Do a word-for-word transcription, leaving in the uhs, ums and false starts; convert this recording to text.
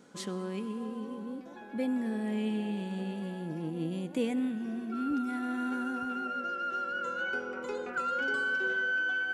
suối bên người tiên